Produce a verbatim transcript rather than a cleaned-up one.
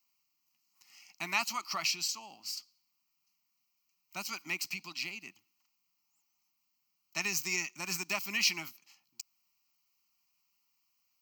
And that's what crushes souls. That's what makes people jaded. That is the, that is the definition of